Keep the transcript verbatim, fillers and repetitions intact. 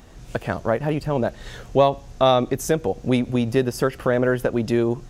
account, right? How do you tell them that? Well, um, it's simple. We, we did the search parameters that we do